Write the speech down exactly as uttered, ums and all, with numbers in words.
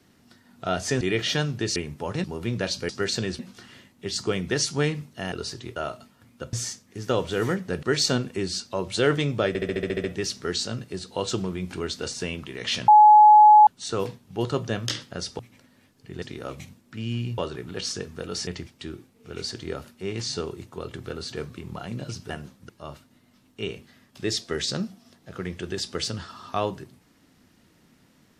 Uh, since direction, this is very important. Moving, that's where the person is. It's going this way, and velocity. Uh, the is the observer. That person is observing by this person is also moving towards the same direction. So both of them as relativity of b positive. Let's say velocity to velocity of a, so equal to velocity of b minus bend of a. This person, according to this person, how the